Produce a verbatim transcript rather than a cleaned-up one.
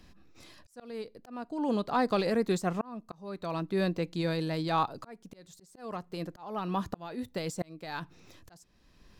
Se oli, tämä kulunut aika oli erityisen rankka hoitoalan työntekijöille ja kaikki tietysti seurattiin tätä alan mahtavaa yhteishenkeä.